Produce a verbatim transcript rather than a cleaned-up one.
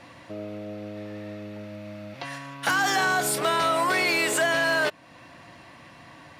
I lost my reason.